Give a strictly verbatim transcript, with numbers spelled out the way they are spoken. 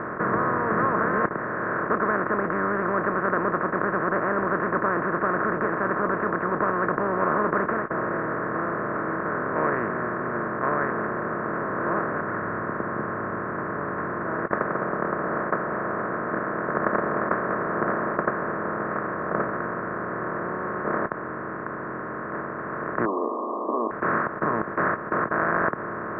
Look around and tell me, do you really want to jump inside that motherfucking prison for the animals that drink the pine? Choose a final crew to get inside the club and jump into a bottle like a bull on a hollow, but he can't. Oi. Oi. What?